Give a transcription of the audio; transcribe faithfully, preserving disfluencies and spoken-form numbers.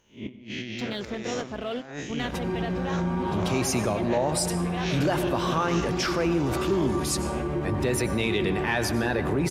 En el centro de Ferrol, una temperatura... Casey got lost. He left behind a trail of clues and designated an asthmatic research.